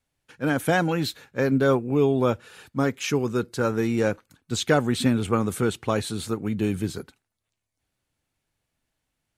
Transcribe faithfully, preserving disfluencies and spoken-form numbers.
and our families, and uh, we'll uh, make sure that uh, the uh, Discovery Centre is one of the first places that we do visit.